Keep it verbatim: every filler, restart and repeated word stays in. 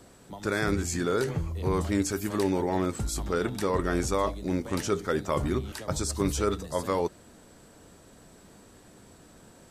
Trei ani de zile, pe inițiativele unor oameni superbi de a organiza un concert caritabil. Acest concert avea o